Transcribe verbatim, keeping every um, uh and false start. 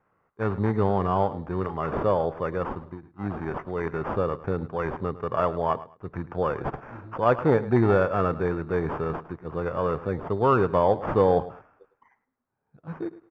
as me going out and doing it myself, I guess would be the easiest way to set a pin placement that I want to be placed. Mm-hmm. So I can't do that on a daily basis because I got other things to worry about. So I think